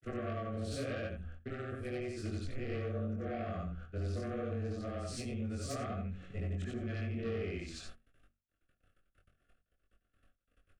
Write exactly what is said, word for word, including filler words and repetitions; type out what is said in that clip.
From said, her face is pale and brown, as though it has not seen the sun in too many days.